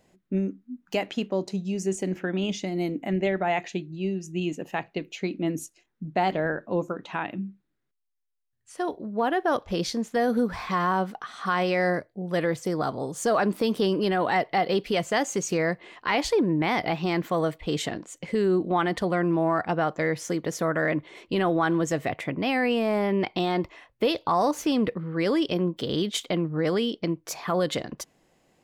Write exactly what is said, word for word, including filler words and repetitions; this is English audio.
m- get people to use this information and, and thereby actually use these effective treatments better over time. So what about patients, though, who have higher literacy levels? So I'm thinking, you know, at, at A P S S this year, I actually met a handful of patients who wanted to learn more about their sleep disorder. And, you know, one was a veterinarian, and they all seemed really engaged and really intelligent.